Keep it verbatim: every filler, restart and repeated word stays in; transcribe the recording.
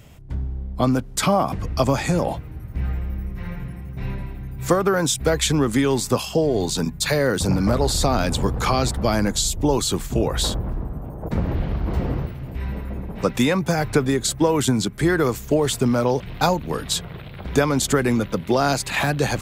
on the top of a hill. Further inspection reveals the holes and tears in the metal sides were caused by an explosive force. But the impact of the explosions appear to have forced the metal outwards, demonstrating that the blast had to have